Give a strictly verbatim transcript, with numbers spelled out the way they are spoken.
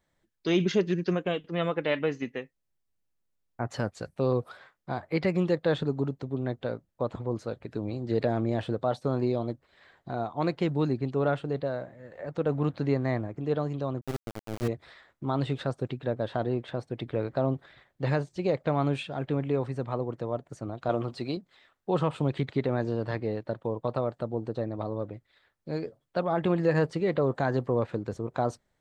তো এই বিষয়ে যদি তোমাকে তুমি আমাকে একটা অ্যাডভাইস দিতে। আচ্ছা আচ্ছা, তো আহ, এটা কিন্তু একটা আসলে গুরুত্বপূর্ণ একটা কথা বলছো আর কি তুমি, যেটা আমি আসলে পার্সোনালি অনেক আহ, অনেককেই বলি, কিন্তু ওরা আসলে এটা এতটা গুরুত্ব দিয়ে নেয় না, কিন্তু এটা কিন্তু অনেক গুরুত্বপূর্ণ যে মানসিক স্বাস্থ্য ঠিক রাখা, শারীরিক স্বাস্থ্য ঠিক রাখা। কারণ দেখা যাচ্ছে কি একটা মানুষ আলটিমেটলি অফিসে ভালো করতে পারতেছে না, কারণ হচ্ছে কি ও সবসময় খিটখিটে মেজাজে থাকে, তারপর কথাবার্তা বলতে চায় না ভালোভাবে। এ, তারপর আলটিমেটলি দেখা যাচ্ছে কি এটা ওর কাজে প্রভাব ফেলতেছে, ওর কাজ